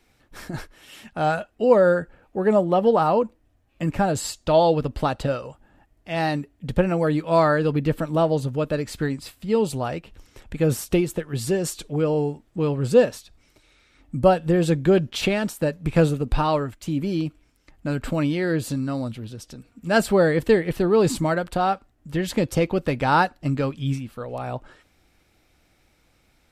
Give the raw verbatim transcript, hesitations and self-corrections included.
uh, or we're going to level out and kind of stall with a plateau. And depending on where you are, there'll be different levels of what that experience feels like, because states that resist will will resist. But there's a good chance that because of the power of T V, another twenty years and no one's resistant. And that's where if they're if they're really smart up top, they're just going to take what they got and go easy for a while.